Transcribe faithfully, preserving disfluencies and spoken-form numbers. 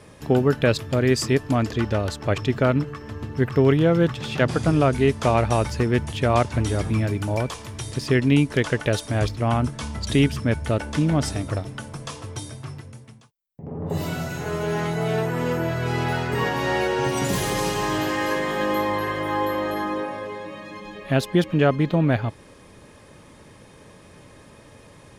Covid test ਬਾਰੇ ਸਿਹਤ ਮੰਤਰੀ ਦਾ ਸਪਸ਼ਟੀਕਰਨ। ਵਿਕਟੋਰੀਆ ਵਿੱਚ ਸ਼ੈਪਰਟਨ ਲਾਗੇ ਕਾਰ ਹਾਦਸੇ ਵਿੱਚ ਚਾਰ ਪੰਜਾਬੀਆਂ ਦੀ ਮੌਤ ਅਤੇ ਸਿਡਨੀ ਕ੍ਰਿਕਟ ਟੈਸਟ ਮੈਚ ਦੌਰਾਨ ਸਟੀਵ ਸਮਿਥ ਦਾ ਤੀਹਵਾਂ ਸੈਂਕੜਾ। ਐਸ ਪੀ ਐਸ ਪੰਜਾਬੀ ਤੋਂ ਮੈਂ ਹਾਂ।